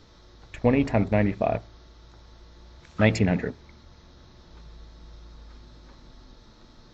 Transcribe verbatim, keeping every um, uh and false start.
twenty times ninety-five. nineteen hundred.